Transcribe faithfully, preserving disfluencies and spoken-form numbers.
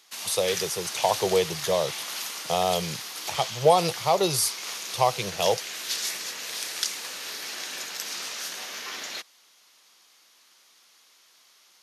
site that says Talk Away the Dark. Um, how, one, how does talking help?